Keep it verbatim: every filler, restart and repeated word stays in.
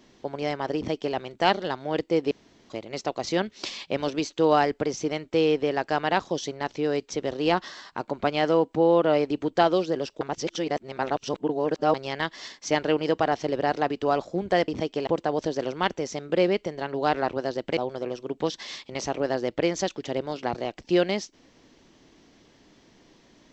Comunidad de Madrid hay que lamentar la muerte de una mujer. En esta ocasión hemos visto al presidente de la Cámara, José Ignacio Echeverría, acompañado por eh, diputados de los cuales mañana se han reunido para celebrar la habitual Junta de Prensa y que las portavoces de los martes. En breve tendrán lugar las ruedas de prensa. Uno de los grupos en esas ruedas de prensa escucharemos las reacciones